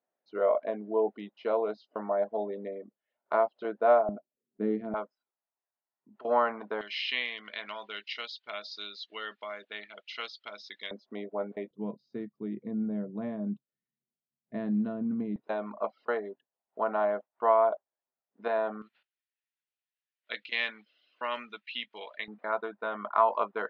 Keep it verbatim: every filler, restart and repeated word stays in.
Israel and will be jealous for my holy name. After that, they have borne their shame and all their trespasses, whereby they have trespassed against me when they dwelt safely in their land, and none made them afraid. When I have brought them again from the people and gathered them out of their